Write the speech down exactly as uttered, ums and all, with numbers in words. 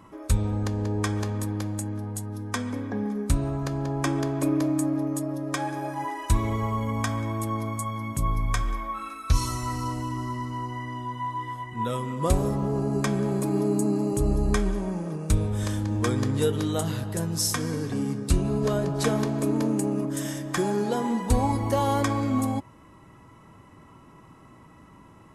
Namamu menyerlahkan seri di wajahmu, kelembutanmu